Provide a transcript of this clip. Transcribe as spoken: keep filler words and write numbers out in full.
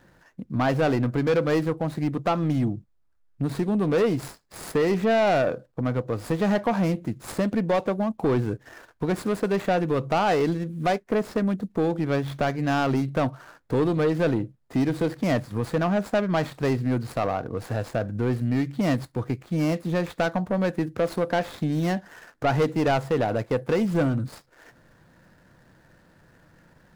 Mas ali, no primeiro mês eu consegui botar mil. No segundo mês, seja, como é que eu posso? Seja recorrente, sempre bota alguma coisa. Porque se você deixar de botar, ele vai crescer muito pouco e vai estagnar ali. Então, todo mês ali, tira os seus quinhentos. Você não recebe mais três mil de salário, você recebe dois mil e quinhentos, porque quinhentos já está comprometido para sua caixinha, para retirar, sei lá, daqui a três anos.